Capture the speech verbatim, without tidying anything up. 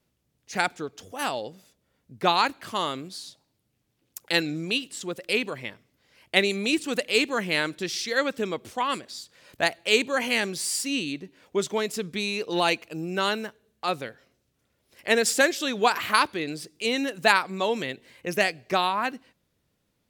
chapter twelve, God comes and meets with Abraham. And he meets with Abraham to share with him a promise that Abraham's seed was going to be like none other. And essentially what happens in that moment is that God